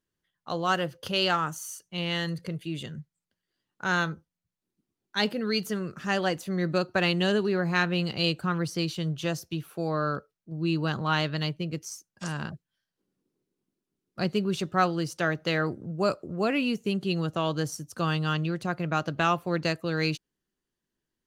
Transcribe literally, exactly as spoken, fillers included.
a lot of chaos and confusion. Um, I can read some highlights from your book, but I know that we were having a conversation just before we went live, and I think it's, uh, I think we should probably start there. What What are you thinking with all this that's going on? You were talking about the Balfour Declaration.